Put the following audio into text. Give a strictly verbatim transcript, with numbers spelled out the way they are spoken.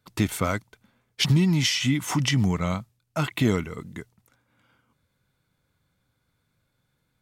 artefact, Shinichi Fujimura, archéologue.